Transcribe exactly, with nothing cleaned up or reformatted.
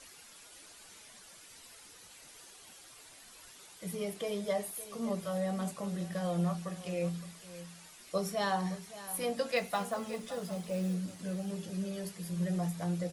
Sí, es que ahí ya es como todavía más complicado, ¿no? Porque, o sea, siento que pasa mucho, o sea, que hay luego muchos niños que sufren bastante